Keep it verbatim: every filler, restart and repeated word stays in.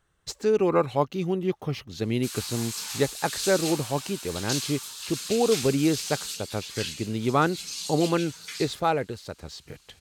تہٕ rural hockey ہُنٛد یہِ خۄشک زمینی قٕسم، یتھ اکثر روڈ ہاکی تہِ ونان چھِ، چھُ پوٗرٕ ؤرۍ یہِ سخت سطحس پٮ۪ٹھ گِنٛدنہٕ یِوان، عموٗمَن اسفالٹ سطحس پٮ۪ٹھ۔